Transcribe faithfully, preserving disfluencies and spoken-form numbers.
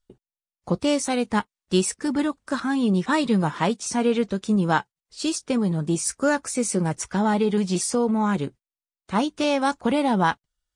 固定されたディスクブロック範囲にファイルが配置されるときには、システムのディスクアクセスが使われる実装もある。大抵はこれらは、